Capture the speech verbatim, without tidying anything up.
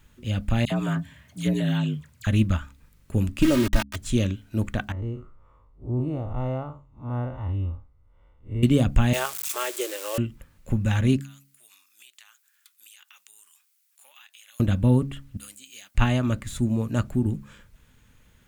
e apaya ma General Kariba kuom kilomita achiel nukta ariyo uri apaya mar ariyo. Bedi apaya ma General Kubarika kuom mita mia aboro. Koa e roundabout donji e apaya ma Kisumo Nakuru